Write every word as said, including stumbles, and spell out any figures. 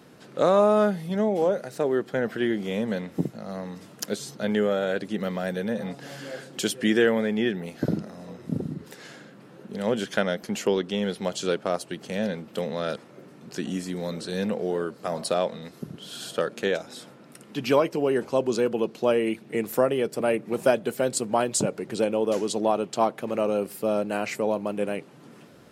Uh, you know what? I thought we were playing a pretty good game, and um, I, just, I knew I had to keep my mind in it and just be there when they needed me. Um, you know, just kind of control the game as much as I possibly can and don't let the easy ones in or bounce out and start chaos. Did you like the way your club was able to play in front of you tonight with that defensive mindset? Because I know that was a lot of talk coming out of uh, Nashville on Monday night.